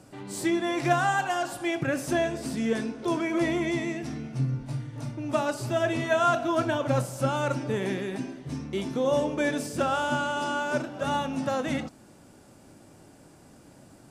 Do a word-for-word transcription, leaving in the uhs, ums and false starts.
Si negaras mi presencia en tu vivir, bastaría con abrazarte y conversar tanta dicha.